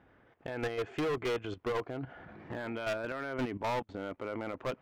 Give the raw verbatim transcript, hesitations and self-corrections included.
and the fuel gauge is broken, and uh, I don't have any bulbs in it, but I'm going to put